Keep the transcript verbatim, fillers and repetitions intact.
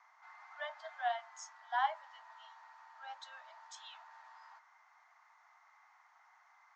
Greta writes, "Lie within me, greater in tear."